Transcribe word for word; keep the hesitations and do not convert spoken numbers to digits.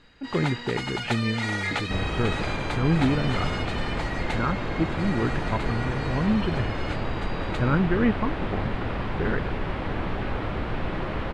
I'm going to say that Jimmy and Louise didn't deserve that. No, indeed, I'm not. Not if you were to offer me a lunge and a half. And I'm very fond of one. Very.